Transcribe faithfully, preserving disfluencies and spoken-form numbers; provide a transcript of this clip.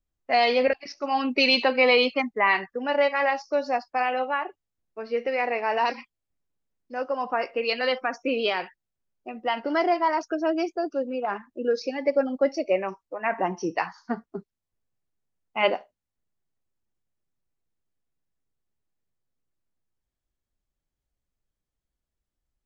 Eh, yo creo que es como un tirito que le dice en plan, tú me regalas cosas para el hogar, pues yo te voy a regalar, ¿no? Como fa- queriéndole fastidiar. En plan, tú me regalas cosas de esto, pues mira, ilusiónate con un coche que no, con una planchita. Claro.